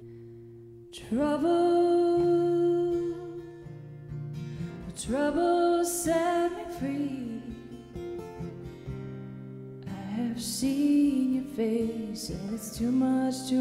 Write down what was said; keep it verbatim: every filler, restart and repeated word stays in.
Trouble, trouble set me free. I have seen your face and it's too much to